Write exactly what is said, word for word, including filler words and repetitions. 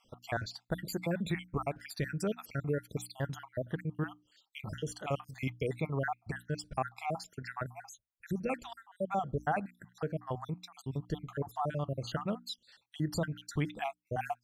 podcast. Thanks again to Brad Costanza, the founder of Costanza Marketing Group, and host of the Bacon Wrap Business podcast, for joining us. If you'd like to learn more about Brad, you can click on the link to his LinkedIn profile on our show notes. You can tweet at Brad